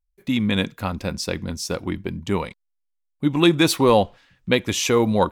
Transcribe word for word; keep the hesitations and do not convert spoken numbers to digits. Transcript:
fifty minute content segments that we've been doing. We believe this will make the show more